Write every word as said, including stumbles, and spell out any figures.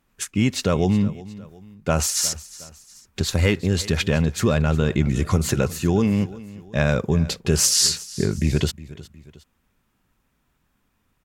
Es geht darum, dass das Verhältnis der Sterne zueinander, eben diese Konstellationen äh, und das, wie wird das